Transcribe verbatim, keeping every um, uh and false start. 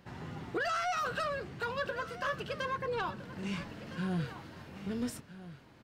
Wala ya! Kamu dapat tadi kita makan ya? Eh, lemes.